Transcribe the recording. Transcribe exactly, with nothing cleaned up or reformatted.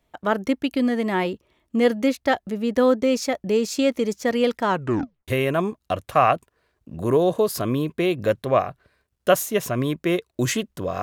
വർദ്ധിപ്പിക്കുന്നതിനായി നിർദ്ദിഷ്ട विविधोद्देश देशीय तिरिचर्यल् कार्ड् अध्ययनम् अर्थात् गुरोः समीपे गत्वा तस्य समीपे उषित्वा